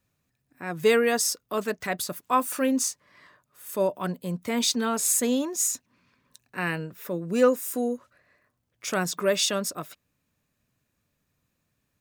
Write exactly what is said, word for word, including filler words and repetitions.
uh, various other types of offerings for unintentional sins and for willful transgressions of